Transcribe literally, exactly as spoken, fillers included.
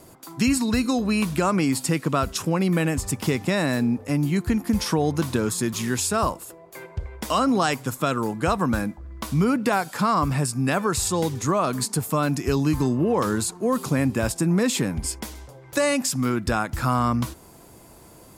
These legal weed gummies take about twenty minutes to kick in, and you can control the dosage yourself. Unlike the federal government, Mood dot com has never sold drugs to fund illegal wars or clandestine missions. Thanks, Mood dot com.